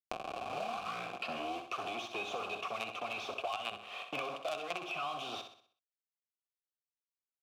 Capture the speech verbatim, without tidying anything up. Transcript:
uh, can produce the sort of the twenty twenty supply? And, you know, are there any challenges